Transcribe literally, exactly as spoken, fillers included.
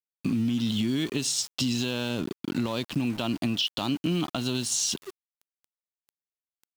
Milieu ist diese Leugnung dann entstanden? Also es